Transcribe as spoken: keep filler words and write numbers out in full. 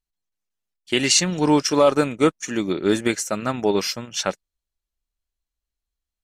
Келишим куруучулардын көпчүлүгү Өзбекстандан болушун шарт.